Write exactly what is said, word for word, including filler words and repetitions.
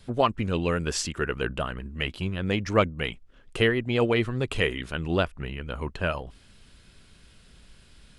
want me to learn the secret of their diamond making, and they drugged me, carried me away from the cave, and left me in the hotel.